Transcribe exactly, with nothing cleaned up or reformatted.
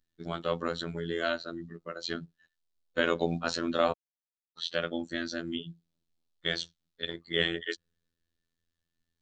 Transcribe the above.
en cuanto a profesión muy ligadas a mi preparación, pero con hacer un trabajo de confianza en mí, que es, eh, que es